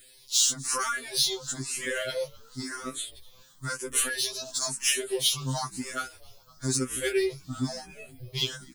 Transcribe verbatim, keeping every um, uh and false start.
Surprise you could hear, yes, that the president of Czechoslovakia has a very long beard.